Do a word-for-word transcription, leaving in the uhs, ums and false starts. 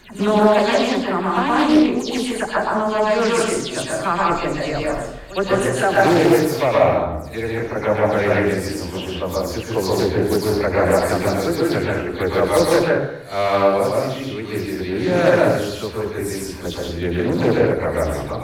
Но, конечно, компания учится от молодежи, как это делать. Вот это самое. Директор программы правительства будет программа «Конституция».